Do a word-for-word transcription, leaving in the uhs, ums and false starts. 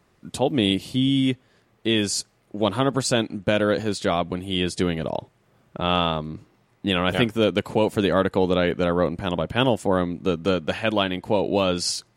told me he is one hundred percent better at his job when he is doing it all. Um, you know, and I yeah. think the, the quote for the article that I that I wrote in Panel by Panel for him, the, the, the headlining quote was,